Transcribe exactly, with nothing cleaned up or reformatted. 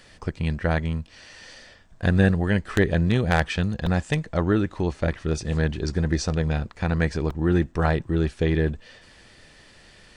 clicking and dragging. And then we're going to create a new action, and I think a really cool effect for this image is going to be something that kind of makes it look really bright, really faded.